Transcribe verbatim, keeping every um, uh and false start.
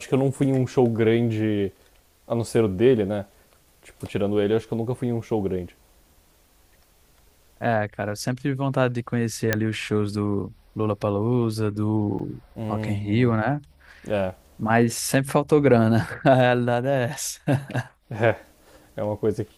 acho que eu não fui em um show grande, a não ser o dele, né? Tipo, tirando ele, eu acho que eu nunca fui em um show grande. É, cara, eu sempre tive vontade de conhecer ali os shows do Lollapalooza, do Rock in Rio, Uhum. né? É, Mas sempre faltou grana. A realidade é essa. é. É uma coisa que